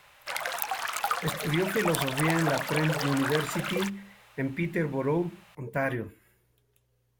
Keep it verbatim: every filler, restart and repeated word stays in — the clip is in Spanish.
Estudió filosofía en la Trent University en Peterborough, Ontario.